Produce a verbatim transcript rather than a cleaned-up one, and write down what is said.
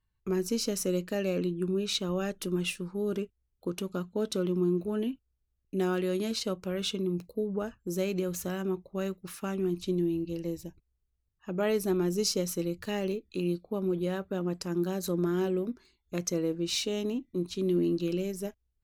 Mazishi ya serikali yalijumuisha watu mashuhuri kutoka kote ulimwenguni na walionyesha operesheni mkubwa zaidi ya usalama kuwahi kufanywa nchini Uingereza. Habari za mazishi ya serikali ilikuwa mojawapo ya matangazo maalum ya televisheni nchini Uingereza